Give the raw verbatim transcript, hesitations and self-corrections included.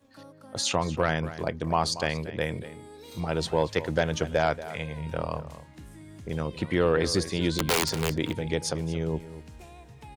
a strong brand like the Mustang, then you might as well take advantage of that and uh, you know, keep your existing user base and maybe even get some new